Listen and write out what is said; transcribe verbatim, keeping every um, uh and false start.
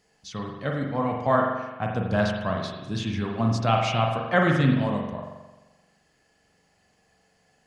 So every auto part at the best prices. This is your one-stop shop for everything auto part.